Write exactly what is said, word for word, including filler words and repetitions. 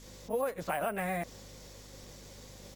โอ้ยใส่แล้วแน่